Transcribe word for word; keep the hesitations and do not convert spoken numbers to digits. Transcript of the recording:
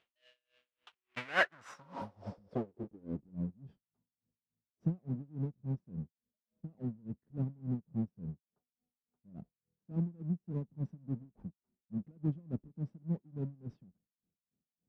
Ça, à mon avis, c'est la tracée de beaucoup. Donc là, déjà, on a potentiellement une animation.